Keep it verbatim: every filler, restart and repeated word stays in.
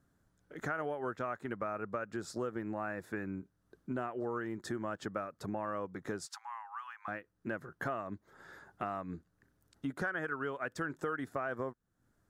kind of what we're talking about, about just living life and not worrying too much about tomorrow, because tomorrow really might never come. Um, you kind of hit a real, I turned thirty-five over